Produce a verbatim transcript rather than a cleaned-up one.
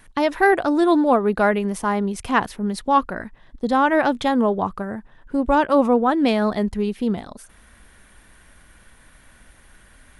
I have heard a little more regarding the Siamese cats from Miss Walker, the daughter of General Walker, who brought over one male and three females.